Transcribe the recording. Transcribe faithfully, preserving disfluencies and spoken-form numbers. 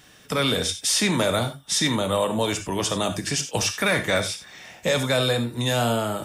Τρελές. Σήμερα, σήμερα ο αρμόδιος υπουργός ανάπτυξης, ο Σκρέκας, έβγαλε μια